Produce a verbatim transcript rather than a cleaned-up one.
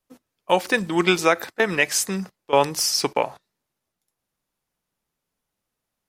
Auf den Dudelsack beim nächsten Burns Supper.